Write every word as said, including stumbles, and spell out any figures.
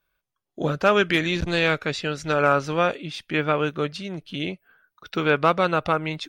Łatały bieliznę, jaka się znalazła, i śpiewały godzinki, które baba na pamięć